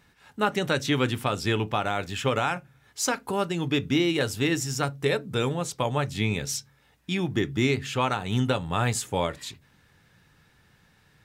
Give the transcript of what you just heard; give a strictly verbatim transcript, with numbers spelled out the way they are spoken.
Na tentativa de fazê-lo parar de chorar, sacodem o bebê e às vezes até dão as palmadinhas. E o bebê chora ainda mais forte.